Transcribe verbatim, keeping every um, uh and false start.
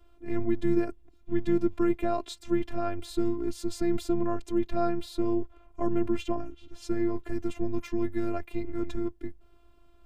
and we do that. We do the breakouts three times, so it's the same seminar three times, so our members don't say, okay, this one looks really good, I can't go to it.